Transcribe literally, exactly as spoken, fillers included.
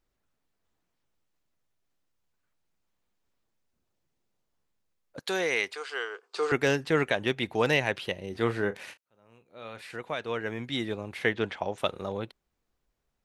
对，就是就是跟就是感觉比国内还便宜，就是可能呃十块多人民币就能吃一顿炒粉了。我